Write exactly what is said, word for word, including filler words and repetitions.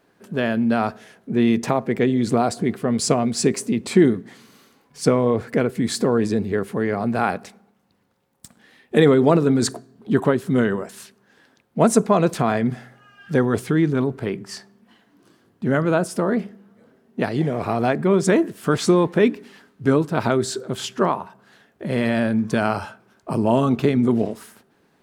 than uh, the topic I used last week from Psalm sixty-two. So I've got a few stories in here for you on that. Anyway, one of them is you're quite familiar with. Once upon a time, there were three little pigs. Do you remember that story? Yeah, you know how that goes, eh? The first little pig built a house of straw, and uh, along came the wolf.